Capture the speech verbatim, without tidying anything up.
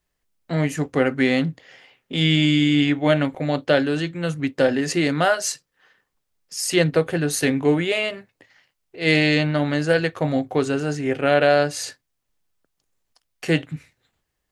Muy súper bien. Y bueno, como tal, los signos vitales y demás, siento que los tengo bien. Eh, no me sale como cosas así raras que